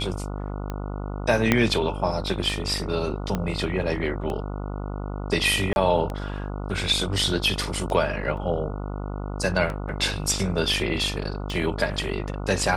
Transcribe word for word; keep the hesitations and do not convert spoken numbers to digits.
是待的越久的话，这个学习的动力就越来越弱，得需要就是时不时的去图书馆，然后在那儿沉浸的学一学，就有感觉一点。在家